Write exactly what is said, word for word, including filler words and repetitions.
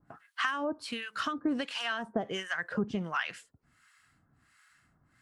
how to conquer the chaos that is our coaching life.